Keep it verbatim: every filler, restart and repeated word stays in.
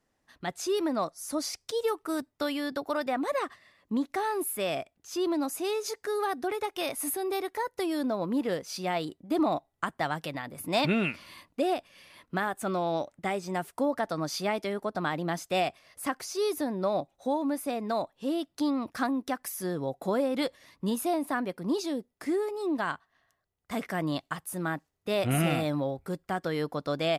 まあ、チームの組織力というところではまだ未完成、チームの成熟はどれだけ進んでいるかというのを見る試合でもあったわけなんですね、うん、で、まあ、その大事な福岡との試合ということもありまして、昨シーズンのホーム戦の平均観客数を超えるにせんさんびゃくにじゅうきゅうにんが体育館に集まって声援を送ったということで、